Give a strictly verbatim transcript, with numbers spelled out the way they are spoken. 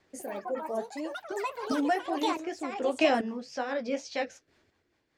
रायपुर पहुंची। मुंबई पुलिस के सूत्रों के अनुसार जिस शख्स